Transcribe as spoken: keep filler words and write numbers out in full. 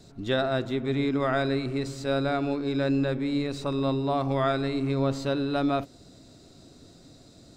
جاء جبريل عليه السلام إلى النبي صلى الله عليه وسلم